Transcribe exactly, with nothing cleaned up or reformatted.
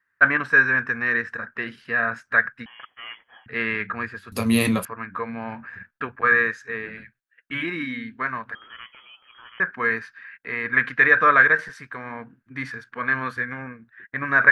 También ustedes deben tener estrategias, tácticas, eh, como dices tú también, la forma en cómo tú puedes eh, ir y, bueno, te- pues eh, le quitaría toda la gracia si, como dices, ponemos en un, en una